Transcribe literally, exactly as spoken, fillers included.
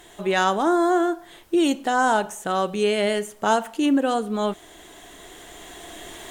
Wiała i tak sobie z Pawkiem rozmawiała.